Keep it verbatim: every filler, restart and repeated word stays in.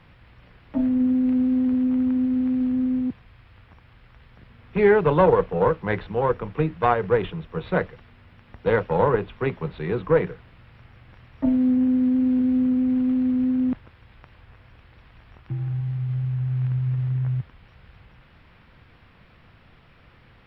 Here, the lower fork makes more complete vibrations per second. Therefore, its frequency is greater.